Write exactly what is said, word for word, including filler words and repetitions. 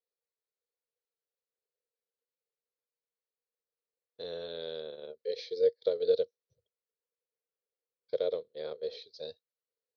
Ee, beş yüze kırabilirim. Kırarım ya beş yüze.